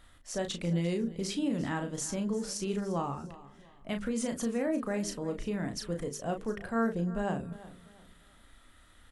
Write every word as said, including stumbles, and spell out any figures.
Such a canoe is hewn out of a single cedar log, and presents a very graceful appearance with its upward curving bow.